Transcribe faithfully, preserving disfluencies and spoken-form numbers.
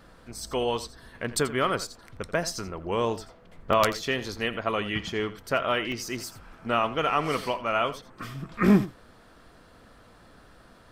and scores, and to be honest, the best in the world. Oh, he's changed his name to Hello YouTube. T uh, he's, he's no, I'm gonna I'm gonna block that out.